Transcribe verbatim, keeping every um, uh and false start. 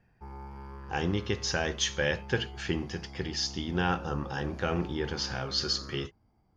Einige Zeit später findet Christina am Eingang ihres Hauses Peter.